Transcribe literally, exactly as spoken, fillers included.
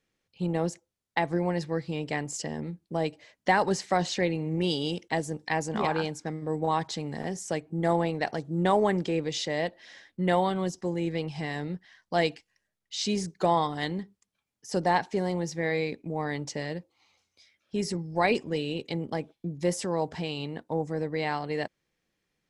He knows everyone is working against him. Like, that was frustrating me as an as an yeah. audience member watching this, like knowing that like no one gave a shit, no one was believing him, like she's gone. So that feeling was very warranted. He's rightly in like visceral pain over the reality that